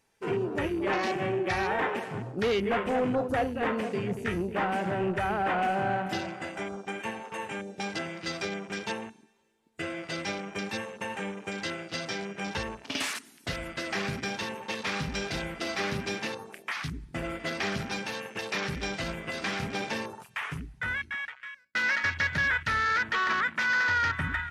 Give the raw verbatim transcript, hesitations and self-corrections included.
నీలపూను చల్లండి సింగారంగా